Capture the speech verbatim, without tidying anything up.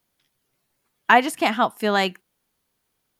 I just can't help feel like